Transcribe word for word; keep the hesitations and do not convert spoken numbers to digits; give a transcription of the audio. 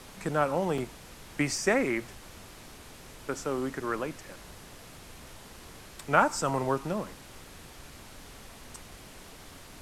could not only be saved, but so we could relate to him. Not someone worth knowing.